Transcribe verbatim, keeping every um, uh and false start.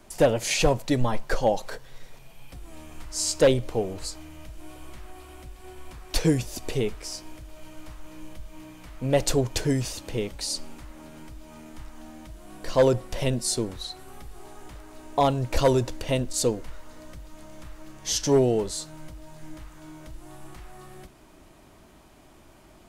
that I've shoved in my cock. Staples. Toothpicks. Metal toothpicks. Coloured pencils. Uncoloured pencil. Straws.